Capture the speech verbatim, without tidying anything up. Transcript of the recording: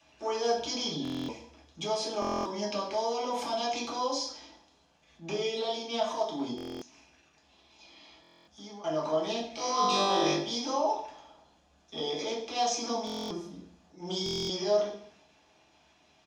puede adquirirlo. Yo se lo recomiendo a todos los fanáticos de la línea Hot Wheels. Y bueno, con esto yo me despido. Eh, este ha sido mi, mi video